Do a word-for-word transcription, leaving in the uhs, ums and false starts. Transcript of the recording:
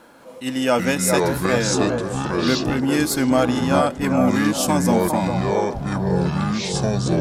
Il y avait sept frères. Le premier se maria et mourut sans enfant.